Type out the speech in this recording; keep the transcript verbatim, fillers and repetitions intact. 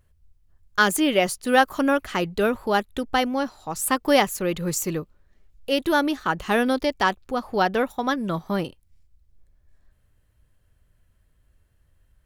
আজি ৰেস্তোৰাঁখনৰ খাদ্যৰ সোৱাদটো পাই মই সঁচাকৈয়ে আচৰিত হৈছিলোঁ। এইটো আমি সাধাৰণতে তাত পোৱা সোৱাদৰ সমান নহয়।